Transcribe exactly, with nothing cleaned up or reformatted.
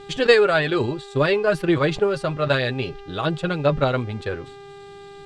కృష్ణదేవరాయలు స్వయంగా శ్రీ వైష్ణవ సంప్రదాయాన్ని లాంఛనంగా ప్రారంభించారు.